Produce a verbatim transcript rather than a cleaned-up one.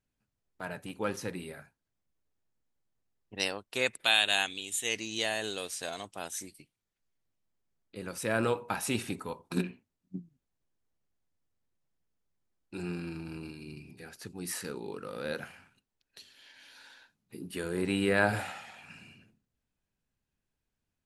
Para ti, ¿cuál sería? Creo que para mí sería el Océano Pacífico. El Océano Pacífico. Mm, yo no estoy muy seguro. A ver. Yo diría.